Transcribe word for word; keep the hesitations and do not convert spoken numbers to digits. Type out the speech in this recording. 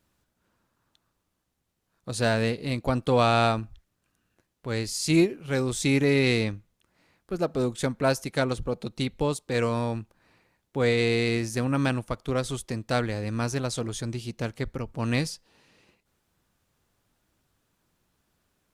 O sea, de, en cuanto a, pues sí, reducir eh, pues la producción plástica, los prototipos, pero pues de una manufactura sustentable, además de la solución digital que propones.